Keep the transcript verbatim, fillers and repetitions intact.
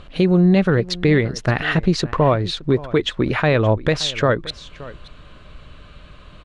He will never experience that happy surprise with which we hail our best strokes.